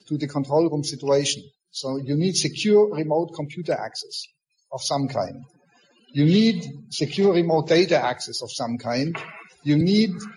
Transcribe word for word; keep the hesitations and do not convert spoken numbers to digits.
to the control room situation. So you need secure remote computer access of some kind. You need secure remote data access of some kind. You need